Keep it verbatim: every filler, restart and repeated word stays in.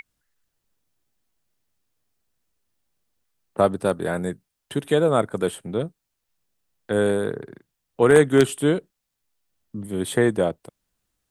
Tabii tabii yani Türkiye'den arkadaşımdı. Ee, Oraya göçtü. Şeydi hatta.